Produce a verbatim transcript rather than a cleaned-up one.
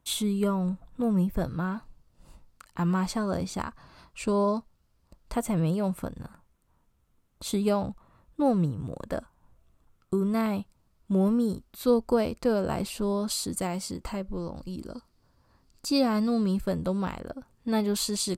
是用糯米粉吗？阿嬷笑了一下，说她才没用粉呢，是用糯米磨的。无奈磨米做柜对我来说实在是太不容易了。既然糯米粉都买了，那就试试